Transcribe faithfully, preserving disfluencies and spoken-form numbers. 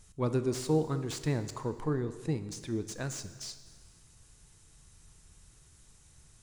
whether the soul understands corporeal things through its essence.